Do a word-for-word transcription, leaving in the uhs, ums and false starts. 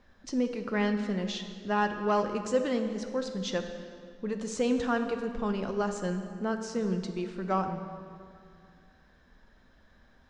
to make a grand finish that, while exhibiting his horsemanship, would at the same time give the pony a lesson not soon to be forgotten.